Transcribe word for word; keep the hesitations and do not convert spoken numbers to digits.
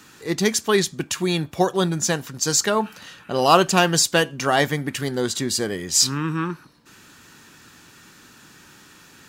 It takes place between Portland and San Francisco, and a lot of time is spent driving between those two cities. Mm-hmm.